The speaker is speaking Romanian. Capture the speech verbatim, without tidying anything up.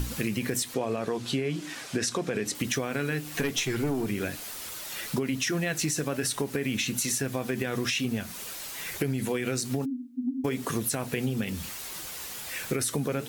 Ridică-ți poala rochiei, descopere-ți picioarele, treci râurile. Goliciunea ți se va descoperi și ți se va vedea rușinea. Îmi voi răzbuna, voi cruța pe nimeni. Răscumpărătorul